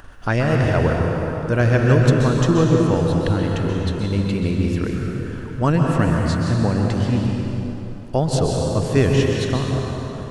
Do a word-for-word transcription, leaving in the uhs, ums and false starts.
I add, however, that I have notes upon two other falls of tiny toads in eighteen eighty-three, one in France and one in Tahiti. Also, a fish in Scotland.